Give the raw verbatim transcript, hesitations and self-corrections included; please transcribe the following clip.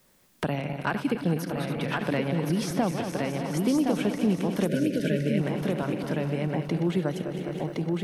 pre architektonickú súťaž, pre nejakú výstavbu, pre nejakú s týmito všetkými potrebami, ktoré vieme, potrebami, ktoré vieme od tých užívateľov, od tých užívateľov.